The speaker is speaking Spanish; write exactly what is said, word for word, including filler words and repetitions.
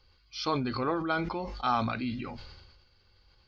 Son de color blanco a amarillo.